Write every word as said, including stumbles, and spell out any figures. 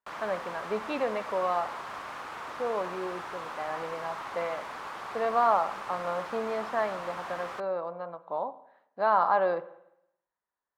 なんだっけな、できる猫は超憂鬱みたいなアニメがあって、それはあの新入社員で働く女の子がある